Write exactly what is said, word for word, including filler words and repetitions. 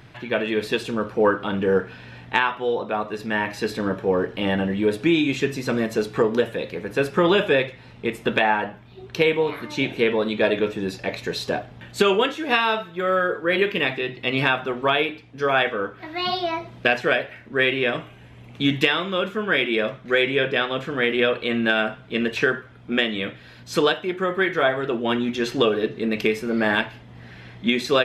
You got to do a system report under Apple about this Mac system report, and under U S B you should see something that says prolific. If it says prolific, it's the bad cable, it's the cheap cable, and you got to go through this extra step. So once you have your radio connected and you have the right driver, radio. That's right, radio. You download from radio, radio, download from radio in the in the Chirp menu. Select the appropriate driver, the one you just loaded. In the case of the Mac, you select